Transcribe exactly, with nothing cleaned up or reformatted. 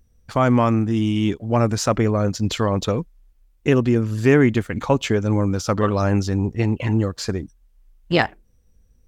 if I'm on the one of the subway lines in Toronto, it'll be a very different culture than one of the subway lines in, in, in New York City. Yeah.